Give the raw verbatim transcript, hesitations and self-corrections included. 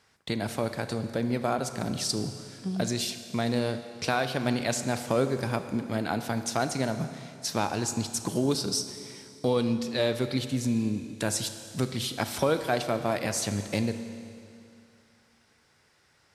den Erfolg hatte. Und bei mir war das gar nicht so. Mhm. Also ich meine, klar, ich habe meine ersten Erfolge gehabt mit meinen Anfang zwanzigern, aber es war alles nichts Großes. Und äh, wirklich diesen, dass ich wirklich erfolgreich war, war erst ja mit Ende